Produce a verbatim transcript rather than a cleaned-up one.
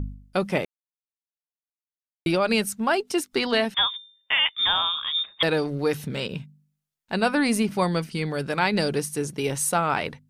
Okay. The audience might just be laughing with me. Another easy form of humor that I noticed is the aside.